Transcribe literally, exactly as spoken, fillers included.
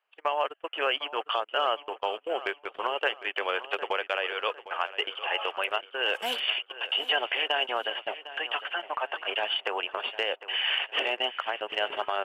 回るときはいいのかなとか思うんですけど、そのあたりについてもですね、ちょっとこれからいろいろ伺っていきたいと思います。はい、神社の境内にはですね、本当にたくさんの方がいらしておりまして、青年会の皆様